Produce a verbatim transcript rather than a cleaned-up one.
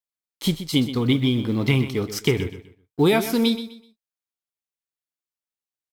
キッチンとリビングの電気をつける。お休み